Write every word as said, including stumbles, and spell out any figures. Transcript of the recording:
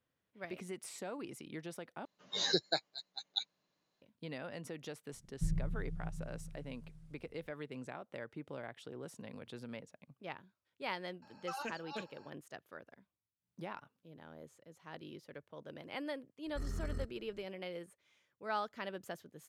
Right. Because it's so easy. You're just like, oh, you know, and so just this discovery process, I think, because if everything's out there, people are actually listening, which is amazing. Yeah. Yeah. And then this, how do we take it one step further? Yeah. You know, is is how do you sort of pull them in? And then, you know, the sort of the beauty of the internet is we're all kind of obsessed with this